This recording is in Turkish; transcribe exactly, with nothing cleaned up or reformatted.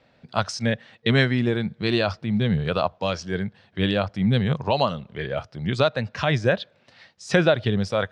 Aksine Emevilerin veliahtıyım demiyor ya da Abbasilerin veliahtıyım demiyor. Roma'nın veliahtıyım diyor. Zaten Kaiser, Sezar kelimesi